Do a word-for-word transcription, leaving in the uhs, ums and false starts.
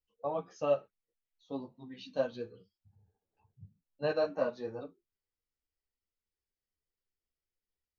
Ama kısa soluklu bir işi tercih ederim. Neden tercih ederim?